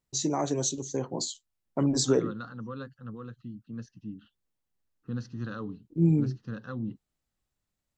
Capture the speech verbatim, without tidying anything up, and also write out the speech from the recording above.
الممثلين العشرة يمثلوا في تاريخ مصر أنا بالنسبة ايوه، لي. لا انا بقول لك انا بقول لك في في ناس كتير، في ناس كتير قوي، ناس امم كتير قوي.